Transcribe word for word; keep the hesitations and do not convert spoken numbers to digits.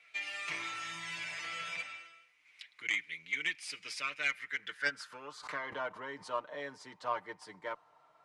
Good evening. Units of the South African Defence Force carried out raids on A N C targets in Gap.